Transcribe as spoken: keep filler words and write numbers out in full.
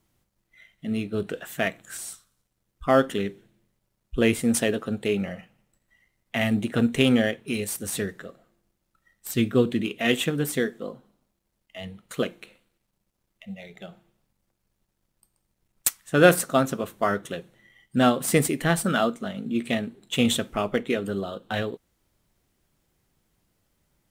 and you go to Effects, Power Clip, place inside the container, and the container is the circle. So you go to the edge of the circle and click, and there you go. So that's the concept of Power Clip. Now, since it has an outline, you can change the property of the